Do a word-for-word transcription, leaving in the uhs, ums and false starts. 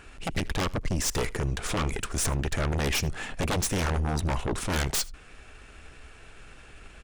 He picked up a pea stick and flung it with some determination against the animal's mottled flanks.